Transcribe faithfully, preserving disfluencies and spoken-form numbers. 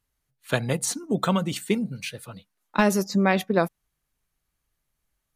Vernetzen? Wo kann man dich finden, Stefanie? Also zum Beispiel auf